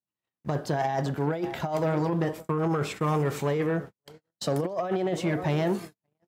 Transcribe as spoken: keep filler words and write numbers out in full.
but uh, adds great color, a little bit firmer, stronger flavor. So a little onion into your pan.